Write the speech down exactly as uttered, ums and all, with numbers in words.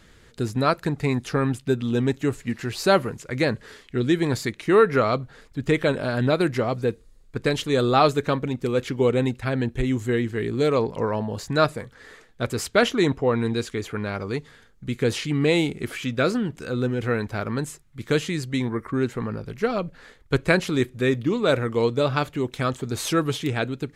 does not contain terms that limit your future severance. Again, you're leaving a secure job to take an, another job that potentially allows the company to let you go at any time and pay you very, very little or almost nothing. That's especially important in this case for Natalie, because she may, if she doesn't limit her entitlements, because she's being recruited from another job, potentially if they do let her go, they'll have to account for the service she had with the